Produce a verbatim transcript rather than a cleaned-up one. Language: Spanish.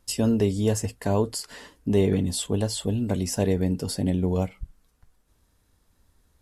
La Asociación de Guías Scouts de Venezuela suele realizar eventos en el lugar.